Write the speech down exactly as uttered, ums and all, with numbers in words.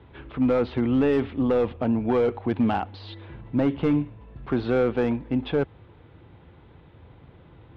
from those who live, love and work with maps, making, preserving, interpreting